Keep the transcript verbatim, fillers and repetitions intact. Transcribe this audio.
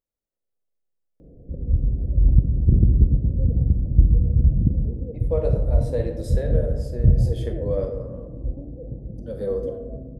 E fora a série do Senna, você chegou a, a ver outra?